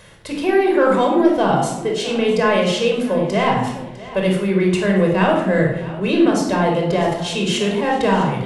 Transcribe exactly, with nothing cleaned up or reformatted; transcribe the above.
To carry her home with us, that she may die a shameful death. But if we return without her, we must die the death she should have died.